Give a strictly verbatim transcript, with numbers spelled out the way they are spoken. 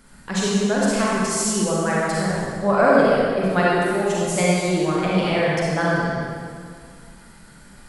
I should be most happy to see you on my return, or earlier, if my good fortune sends you on any errand to London.